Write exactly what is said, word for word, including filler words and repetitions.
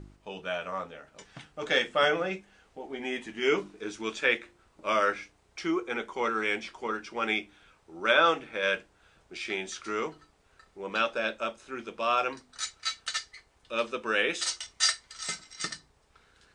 hold that on there. Okay, finally, what we need to do is we'll take our two and a quarter inch quarter twenty round head machine screw. We'll mount that up through the bottom of the brace.